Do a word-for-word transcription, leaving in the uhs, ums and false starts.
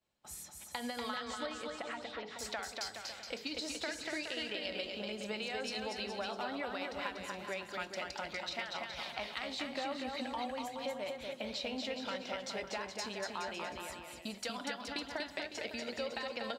And then lastly is to actually start. If you just start creating and making these videos, you will be well on your way to having some great content on your channel. And as you go, you can always pivot and change your content to adapt to your audience. You don't have to be perfect. If you go back and look